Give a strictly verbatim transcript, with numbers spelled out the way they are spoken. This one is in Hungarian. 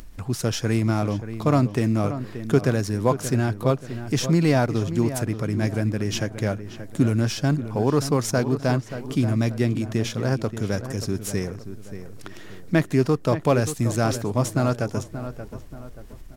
húszas rémálom, karanténnal, kötelező vakcinákkal és milliárdos gyógyszeripari megrendelésekkel, különösen, ha Oroszország után Kína meggyengítése lehet a következő cél. Megtiltotta a palesztin zászló használatát az